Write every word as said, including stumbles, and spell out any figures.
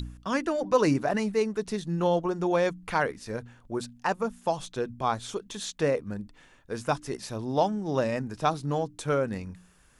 I don't believe anything that is noble in the way of character was ever fostered by such a statement as that it's a long lane that has no turning.